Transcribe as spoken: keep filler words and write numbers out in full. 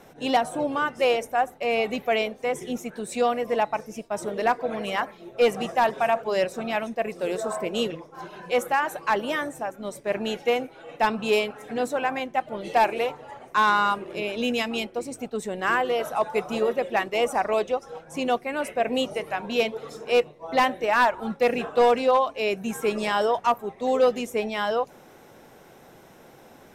Y la suma de estas eh, diferentes instituciones, de la participación de la comunidad, es vital para poder soñar un territorio sostenible. Estas alianzas nos permiten también no solamente apuntarle a eh, lineamientos institucionales, a objetivos de plan de desarrollo, sino que nos permite también eh, plantear un territorio eh, diseñado a futuro, diseñado